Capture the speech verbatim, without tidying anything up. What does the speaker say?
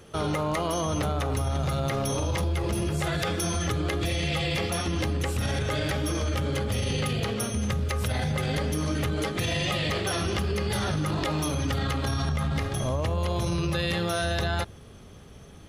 नमो नमः। ओम सद्गुरुदेवं सद्गुरुदेवं सद्गुरुदेवं नमो नमः। ओम देवरा